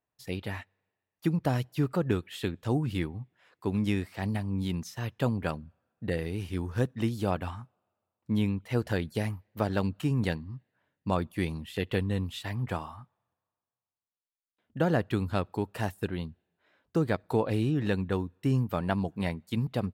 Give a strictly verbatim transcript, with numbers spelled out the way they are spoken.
xảy ra, chúng ta chưa có được sự thấu hiểu cũng như khả năng nhìn xa trông rộng để hiểu hết lý do đó. Nhưng theo thời gian và lòng kiên nhẫn, mọi chuyện sẽ trở nên sáng rõ. Đó là trường hợp của Catherine. Tôi gặp cô ấy lần đầu tiên vào năm một nghìn chín trăm